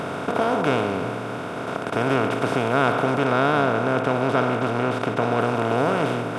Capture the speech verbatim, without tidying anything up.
com alguém, entendeu? Tipo assim, ah, combinar, né? Eu tenho alguns amigos meus que estão morando longe,